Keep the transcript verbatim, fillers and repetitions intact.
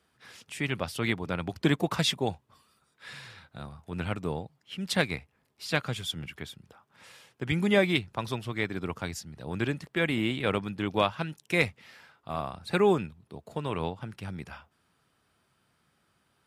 추위를 맞서기보다는 목도리 꼭 하시고 어, 오늘 하루도 힘차게 시작하셨으면 좋겠습니다. 민군 이야기 방송 소개해드리도록 하겠습니다. 오늘은 특별히 여러분들과 함께 어, 새로운 또 코너로 함께합니다.